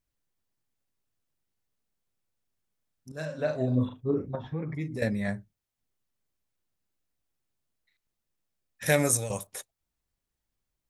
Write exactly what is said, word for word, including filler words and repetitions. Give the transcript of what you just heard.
لا لا، ومشهور مشهور جدا يعني. خامس غلط.